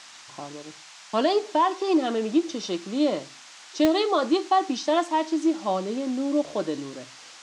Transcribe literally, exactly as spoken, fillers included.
حالا این فر که این همه میگیم چه شکلیه؟ چهره مادی فر بیشتر از هر چیزی حاله نور و خود نوره.